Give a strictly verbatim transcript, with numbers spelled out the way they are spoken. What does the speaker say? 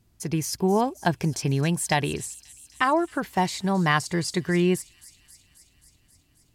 University School of Continuing Studies. Our professional master's degrees